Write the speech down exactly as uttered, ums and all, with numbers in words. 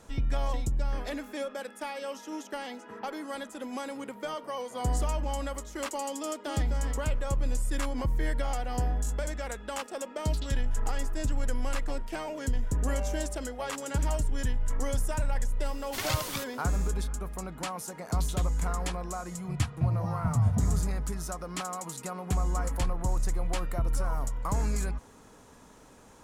She gone. In the field, better tie your shoestrings. I be running to the money with the Velcros on, so I won't ever trip on little things. Wrapped up in the city with my fear guard on. Baby got a don't tell her bounce with it. I ain't stingy with the money, come count with me. Real trends, tell me why you in the house with it. Real solid, I can stamp no vouch with me. I done built this shit up from the ground, second ounces out a pound when a lot of you went around. You was hearing pictures out the mound, I was gambling with my life on the road, taking work out of town. I don't need a